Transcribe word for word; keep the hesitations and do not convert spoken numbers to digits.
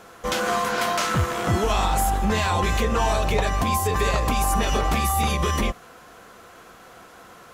Ross, now we can all get a piece of it. Peace, never P C, but people